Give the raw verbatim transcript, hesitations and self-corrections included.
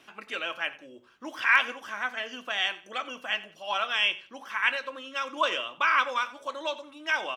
มันเกี่ยวอะไรกับแฟนกูลูกค้าคือลูกค้าแฟนคือแฟนกูรับมือแฟนกูพอแล้วไงลูกค้าเนี่ยต้องมีงี่เง่าด้วยเหรอบ้าปะวะทุกคนทั้งโลกต้องงี่เง่าเหรอ